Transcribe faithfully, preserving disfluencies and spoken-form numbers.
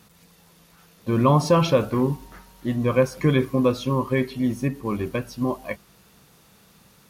De l'ancien château, il ne reste que les fondations réutilisées pour les bâtiments actuels.